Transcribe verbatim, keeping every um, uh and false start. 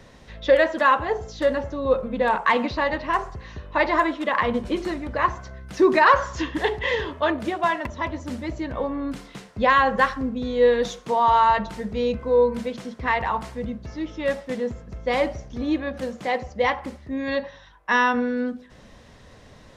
Schön, dass du da bist. Schön, dass du wieder eingeschaltet hast. Heute habe ich wieder einen Interviewgast zu Gast und wir wollen uns heute so ein bisschen um ja, Sachen wie Sport, Bewegung, Wichtigkeit auch für die Psyche, für das Selbstliebe, für das Selbstwertgefühl ähm,